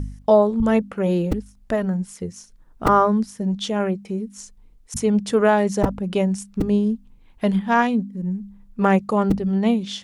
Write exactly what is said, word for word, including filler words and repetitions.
All my prayers, penances, alms, and charities seem to rise up against me and heighten my condemnation.